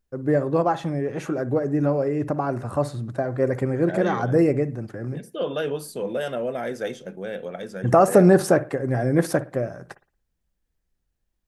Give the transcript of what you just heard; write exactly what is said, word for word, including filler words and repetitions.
بياخدوها بقى عشان يعيشوا الاجواء دي، اللي هو ايه تبع التخصص بتاعه كده، لكن غير كده ايوه عاديه جدا، يا فاهمني؟ اسطى والله، بص والله انا ولا عايز اعيش اجواء ولا عايز اعيش انت اصلا بتاع. نفسك يعني نفسك